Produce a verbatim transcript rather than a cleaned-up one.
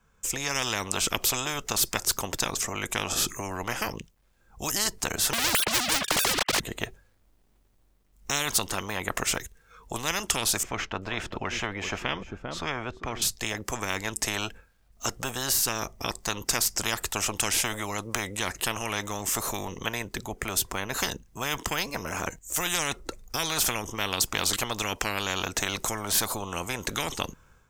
flera länders absoluta spetskompetens för att lyckas röra dem i hamn. Och ITER som är ett sånt här megaprojekt. Och när den tar sig första drift år tjugo tjugofem så är vi ett par steg på vägen till att bevisa att en testreaktor som tar tjugo år att bygga kan hålla igång fusion men inte gå plus på energin. Vad är poängen med det här? För att göra ett alldeles för långt mellanspel så kan man dra paralleller till kolonisationen av Vintergatan.